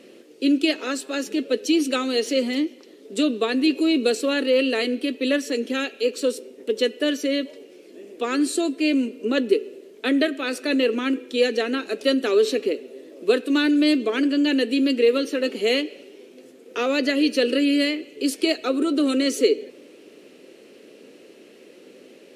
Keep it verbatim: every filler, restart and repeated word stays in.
इनके आसपास के पच्चीस गांव ऐसे हैं जो बांदीकुई बसवा रेल लाइन के पिलर संख्या एक सौ पचहत्तर से पाँच सौ के मध्य अंडरपास का निर्माण किया जाना अत्यंत आवश्यक है। वर्तमान में बाणगंगा नदी में ग्रेवल सड़क है, आवाजाही चल रही है। इसके अवरुद्ध होने से